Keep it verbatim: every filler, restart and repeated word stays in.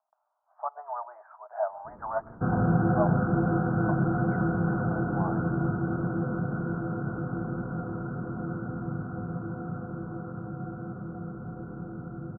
Funding release would have redirected development from the future East-West line.